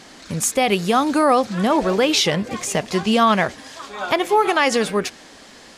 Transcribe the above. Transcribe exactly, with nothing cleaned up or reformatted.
Instead, a young girl, no relation, accepted the honor. And if organizers were